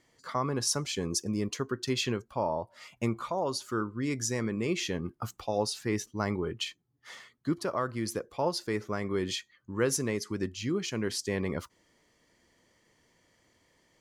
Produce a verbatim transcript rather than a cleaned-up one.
common assumptions in the interpretation of Paul and calls for a re-examination of Paul's faith language. Gupta argues that Paul's faith language resonates with a Jewish understanding of